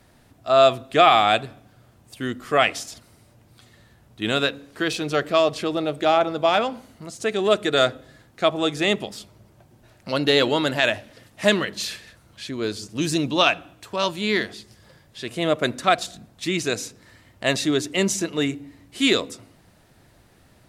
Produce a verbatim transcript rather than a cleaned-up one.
of God through Christ. Do you know that Christians are called children of God in the Bible? Let's take a look at a couple examples. One day a woman had a hemorrhage. She was losing blood, twelve years. She came up and touched Jesus, and she was instantly healed.